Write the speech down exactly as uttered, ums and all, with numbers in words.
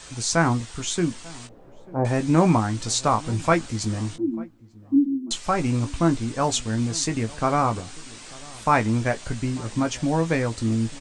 the sound of pursuit. I had no mind to stop and fight these men. I was fighting aplenty elsewhere in the city of Carrara, fighting that could be of much more avail to me